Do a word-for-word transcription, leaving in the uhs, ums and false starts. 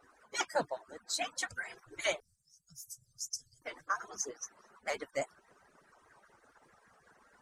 pick up on the gingerbread men and houses made of them.